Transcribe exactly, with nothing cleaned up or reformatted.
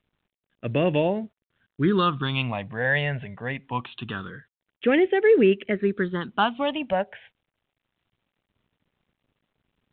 Above all, we love bringing librarians and great books together. Join us every week as we present buzzworthy books,